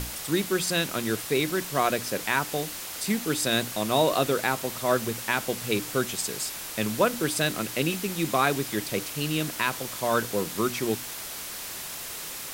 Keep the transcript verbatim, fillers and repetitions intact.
three percent on your favorite products at Apple, two percent on all other Apple Card with Apple Pay purchases, and one percent on anything you buy with your Titanium Apple Card or virtual